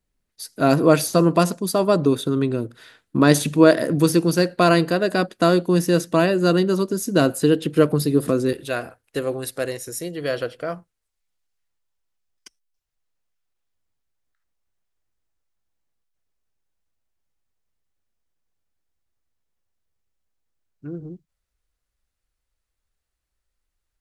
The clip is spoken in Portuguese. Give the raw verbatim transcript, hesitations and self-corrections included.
Ah, eu acho que só não passa por Salvador, se eu não me engano. Mas, tipo, é- você consegue parar em cada capital e conhecer as praias além das outras cidades. Você já, tipo, já conseguiu fazer, já teve alguma experiência assim de viajar de carro? Uhum.